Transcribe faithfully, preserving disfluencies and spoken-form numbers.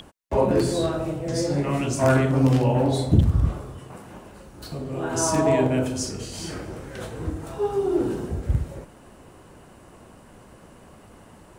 Well, this, this is known as the Cape of the Walls of wow. the city of Ephesus.